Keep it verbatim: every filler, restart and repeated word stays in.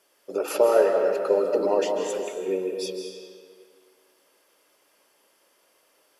of the fire that caused the Martians inconvenience.